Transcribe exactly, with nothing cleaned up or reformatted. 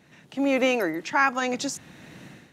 commuting or you're traveling. It just